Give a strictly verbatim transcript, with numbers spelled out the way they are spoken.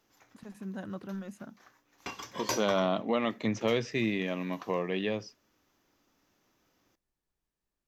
se sienta en otra mesa. O sea, bueno, quién sabe si a lo mejor ellas